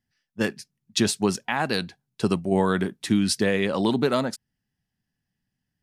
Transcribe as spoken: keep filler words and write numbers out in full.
that just was added to the board Tuesday, a little bit unexpected.